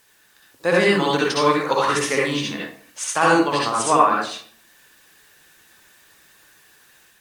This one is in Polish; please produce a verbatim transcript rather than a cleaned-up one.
Pewien mądry człowiek o chrystianizmie stale można złamać